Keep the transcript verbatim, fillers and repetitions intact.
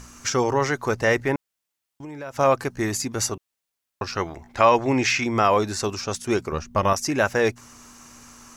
شەو ڕۆژێک کۆتایی پێ بوونی لافاوەکە پێویستی بە سەد ڕۆژە بوو. تاوابوونیشی ماوەی دووسەد و شەست و یەک ڕۆژ. بەڕاستی لافاوێک